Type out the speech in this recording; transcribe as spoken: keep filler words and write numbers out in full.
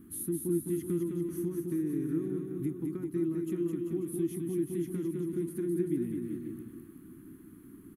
Sunt polițiști care o duc foarte rău, din păcate la celălalt pol sunt și polițiști care o duc extrem de bine.